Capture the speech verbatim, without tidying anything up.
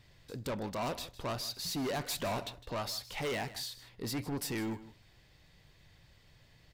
double dot plus cx dot plus kx is equal to